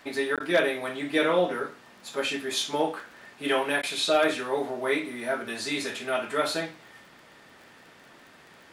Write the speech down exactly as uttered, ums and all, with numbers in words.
that you're getting when you get older, especially if you smoke, you don't exercise, you're overweight, or you have a disease that you're not addressing.